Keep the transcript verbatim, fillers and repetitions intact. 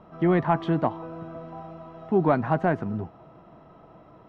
因为他知道，不管他再怎么努，